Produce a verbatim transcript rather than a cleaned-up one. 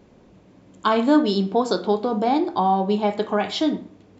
Either we impose a total ban or we have the correction